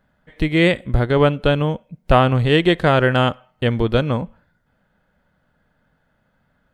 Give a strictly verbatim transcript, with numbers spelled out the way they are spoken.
ಜಗತ್ತಿಗೆ ಭಗವಂತನು ತಾನು ಹೇಗೆ ಕಾರಣ ಎಂಬುದನ್ನು